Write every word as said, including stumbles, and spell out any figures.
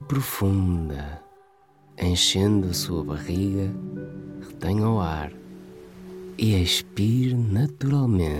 profunda, enchendo a sua barriga, retenha o ar e expire naturalmente.